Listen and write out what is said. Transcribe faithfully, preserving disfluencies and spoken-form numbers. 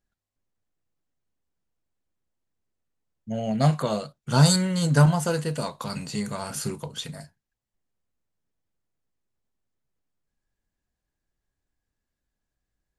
もうなんか、ライン に騙されてた感じがするかもしれない。